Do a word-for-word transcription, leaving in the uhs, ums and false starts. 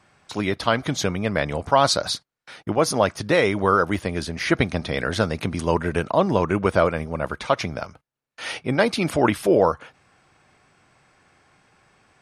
a time-consuming and manual process. It wasn't like today where everything is in shipping containers and they can be loaded and unloaded without anyone ever touching them. In nineteen forty-four,